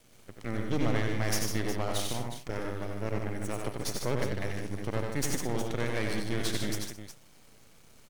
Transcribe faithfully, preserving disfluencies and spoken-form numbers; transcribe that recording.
Nel due mi ha messo il vivo basso per aver organizzato questa storia, perché è direttore artistico oltre a esibire sinistri.